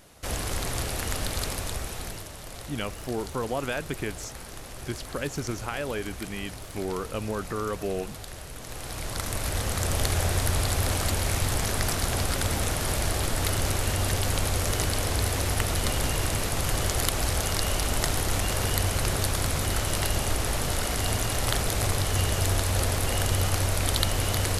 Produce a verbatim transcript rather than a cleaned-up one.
you know, for, for a lot of advocates, this crisis has highlighted the need for a more durable